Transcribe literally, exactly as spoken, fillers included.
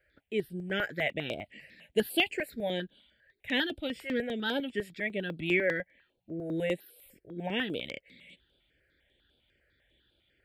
is not that bad. The citrus one kind of puts you in the mind of just drinking a beer with lime in it.